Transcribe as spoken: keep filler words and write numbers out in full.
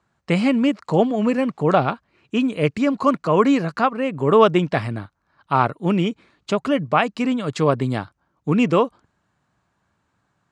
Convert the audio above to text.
ᱛᱮᱦᱮᱧ ᱢᱤᱫ ᱠᱚᱢ ᱩᱢᱮᱨᱟᱱ ᱠᱚᱲᱟ ᱤᱧ ᱮ ᱴᱤ ᱮᱢ ᱠᱷᱚᱱ ᱠᱟᱹᱣᱰᱤ ᱨᱟᱠᱟᱵ ᱨᱮᱭ ᱜᱚᱲᱚ ᱟᱹᱫᱤᱧ ᱛᱟᱦᱮᱱᱟ ᱟᱨ ᱩᱱᱤ ᱪᱚᱠᱞᱮᱴ ᱵᱟᱭ ᱠᱤᱨᱤᱧ ᱚᱪᱚᱣᱟᱫᱤᱧᱟ ᱾ ᱩᱱᱤ ᱫᱚ